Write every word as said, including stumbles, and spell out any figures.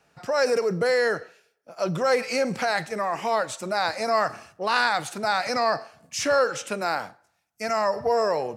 I pray that it would bear a great impact in our hearts tonight, in our lives tonight, in our church tonight, in our world.